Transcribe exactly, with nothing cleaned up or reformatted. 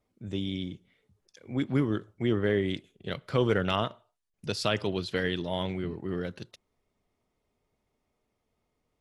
the, we, we were, we were very, you know, COVID or not, the cycle was very long. We were, we were at the